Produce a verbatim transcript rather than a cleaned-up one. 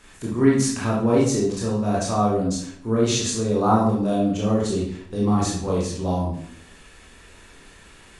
The Greeks had waited till their tyrants graciously allowed them their majority. They might have waited long.